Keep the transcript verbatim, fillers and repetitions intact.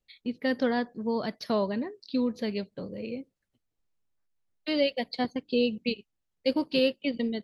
इसका थोड़ा वो अच्छा होगा ना, क्यूट सा गिफ्ट होगा ये। फिर एक अच्छा सा केक भी। देखो केक की जिम्मे